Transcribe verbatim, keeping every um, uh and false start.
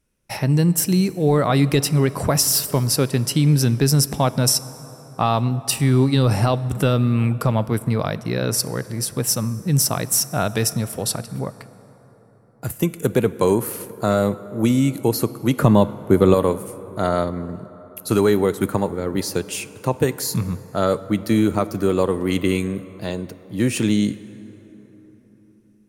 independently, or are you getting requests from certain teams and business partners um, to you know help them come up with new ideas, or at least with some insights uh, based on your foresight and work? I think a bit of both. Uh, we also we come up with a lot of um, so the way it works, we come up with our research topics. Mm-hmm. Uh, we do have to do a lot of reading, and usually